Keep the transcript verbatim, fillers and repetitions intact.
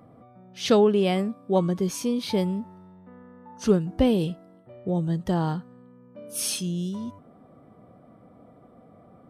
收敛我们的心神，准备我们的祈